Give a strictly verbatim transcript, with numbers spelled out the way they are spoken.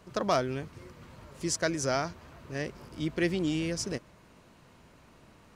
o trabalho, né? Fiscalizar, né? E prevenir acidentes.